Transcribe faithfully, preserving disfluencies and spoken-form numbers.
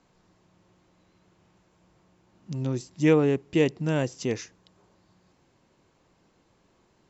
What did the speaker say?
ну сделай опять настежь